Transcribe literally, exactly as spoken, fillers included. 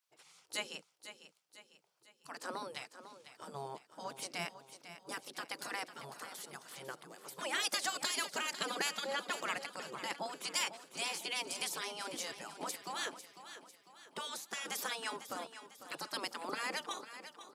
ぜひぜひぜひこれ頼んで頼んであのお家で焼きたてカレーパンを楽しんでほしいなと思います。もう焼いた状態で送られてあの冷凍になって送られてくるので、お家で電子レンジでさんじゅうよんじゅうびょうもしくはトースターでさんじゅうよんぷん温めてもらえると